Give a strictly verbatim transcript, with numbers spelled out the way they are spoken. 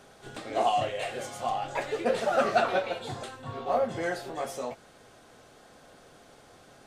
Oh yeah, this is hot. I'm embarrassed for myself.